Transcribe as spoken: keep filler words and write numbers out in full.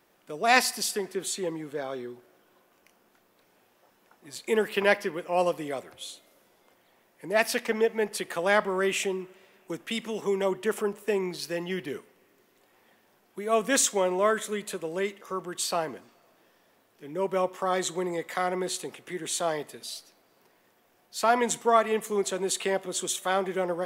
The last distinctive C M U value is interconnected with all of the others. And that's a commitment to collaboration with people who know different things than you do. We owe this one largely to the late Herbert Simon, the Nobel Prize-winning economist and computer scientist. Simon's broad influence on this campus was founded on a